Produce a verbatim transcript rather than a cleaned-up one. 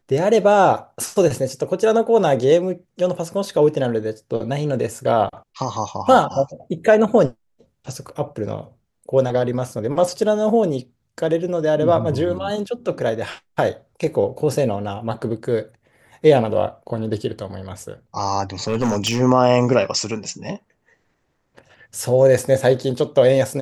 であれば、そうですね、ちょっとこちらのコーナー、ゲーム用のパソコンしか置いてないので、ちょっとないのですが、ははははまあ、は。いっかいの方にパソコン、アップルのコーナーがありますので、まあ、そちらの方に行かれるのであれば、うんうんまあ、10うんうん。万円ちょっとくらいで、はい、結構高性能な MacBook Air などは購入できると思います。ああ、でもそれでもじゅうまん円ぐらいはするんですね。そうですね、最近ちょっと円安